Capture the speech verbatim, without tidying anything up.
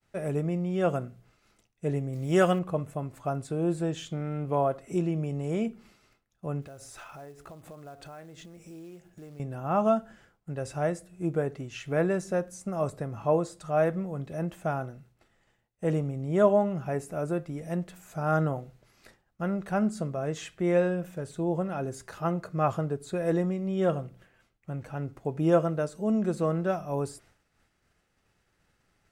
Eliminieren. Eliminieren kommt vom französischen Wort eliminer und das heißt, kommt vom lateinischen eliminare und das heißt über die Schwelle setzen, aus dem Haus treiben und entfernen. Eliminierung heißt also die Entfernung. Man kann zum Beispiel versuchen, alles Krankmachende zu eliminieren. Man kann probieren, das Ungesunde aus